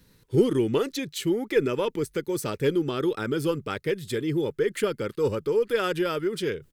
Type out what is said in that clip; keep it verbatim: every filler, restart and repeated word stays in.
હું રોમાંચિત છું કે નવા પુસ્તકો સાથેનું મારું એમેઝોન પેકેજ, જેની હું અપેક્ષા કરતો હતો, તે આજે આવ્યું છે.